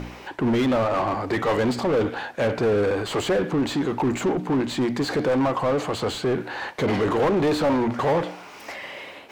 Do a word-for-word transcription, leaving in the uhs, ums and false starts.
Du mener, og det gør Venstre vel, at øh, socialpolitik og kulturpolitik, det skal Danmark holde for sig selv. Kan du begrunde det som kort?